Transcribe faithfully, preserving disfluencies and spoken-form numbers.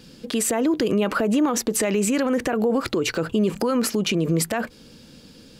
Кислоты необходимо в специализированных торговых точках и ни в коем случае не в местах